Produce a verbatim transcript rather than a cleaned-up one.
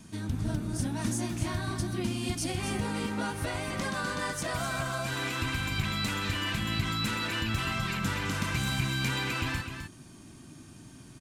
Close our eyes and count to three and take a leap of faith. Come on, let's go.